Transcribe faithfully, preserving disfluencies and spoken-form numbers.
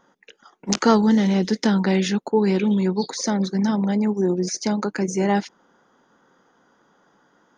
Mukabunani yadutangarije ko uwo yari umuyoboke usanzwe nta mwanya w'ubuyobozi cyangwa akazi yari afite